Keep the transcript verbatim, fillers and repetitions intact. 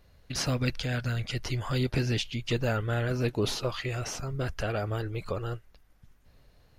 ثابت کرده‌اند که تیم‌های پزشکی که در معرض گستاخی هستند بدتر عمل می‌کنند.